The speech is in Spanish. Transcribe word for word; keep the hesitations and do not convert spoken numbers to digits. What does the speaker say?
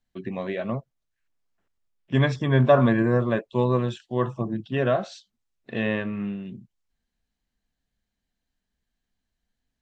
último día, ¿no? Tienes que intentar meterle todo el esfuerzo que quieras. em,